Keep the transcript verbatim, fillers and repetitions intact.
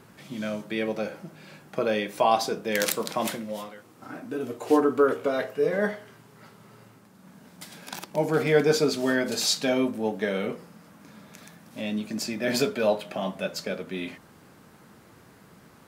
you know, be able to put a faucet there for pumping water. All right, a bit of a quarter berth back there. Over here, this is where the stove will go. And you can see there's a bilge pump that's got to be